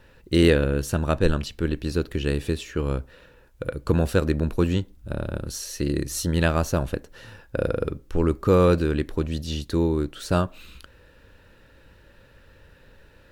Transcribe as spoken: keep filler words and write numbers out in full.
Et euh, ça me rappelle un petit peu l'épisode que j'avais fait sur euh, comment faire des bons produits. Euh, c'est similaire à ça en fait. Euh, pour le code, les produits digitaux, tout ça.